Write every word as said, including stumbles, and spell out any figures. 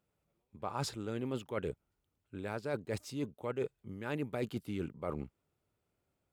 بہٕ آس لٲنہ منٛز گۄڈٕ، لہذا گژھِ یہِ گۄڈٕ میانہِ بایكہِ تیل برُن ۔